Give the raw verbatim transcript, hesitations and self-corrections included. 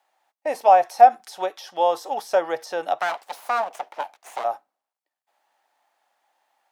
Here's my attempt, which was also written about the Founder Captor.